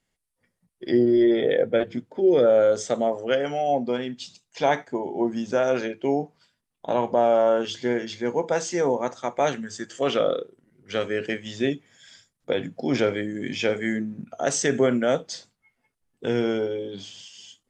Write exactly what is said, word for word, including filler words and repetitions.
Et bah, du coup, euh, ça m'a vraiment donné une petite claque au, au visage et tout. Alors, bah, je l'ai, je l'ai repassé au rattrapage, mais cette fois, j'a- j'avais révisé. Bah, du coup, j'avais eu, j'avais eu une assez bonne note. Euh,